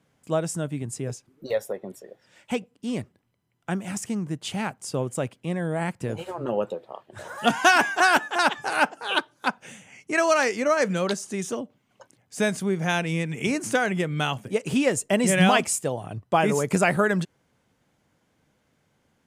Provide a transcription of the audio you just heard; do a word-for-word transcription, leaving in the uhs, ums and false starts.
let us know if you can see us. Yes, they can see us. Hey, Ian, I'm asking the chat, so it's like interactive. They don't know what they're talking about. You know what I? You know what I've noticed, Cecil? Since we've had Ian, Ian's starting to get mouthy. Yeah, he is, and his you know? mic's still on, by He's, the way, because I heard him.